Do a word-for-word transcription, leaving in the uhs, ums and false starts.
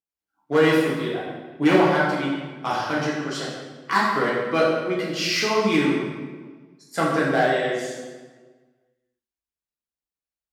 What if we do that? We don't have to be one hundred percent accurate, but we can show you something that is